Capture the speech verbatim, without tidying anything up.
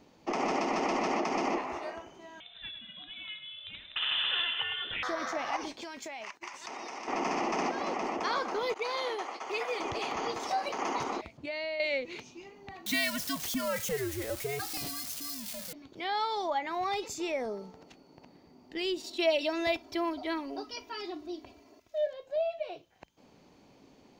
Killing Trey. I'm just killing Trey. Oh, good. Yeah. Yay. Jay was still pure Trey, okay? No, I don't want to. Please, Jay, don't let, don't, don't. Okay, fine, I'm leaving. I'm leaving.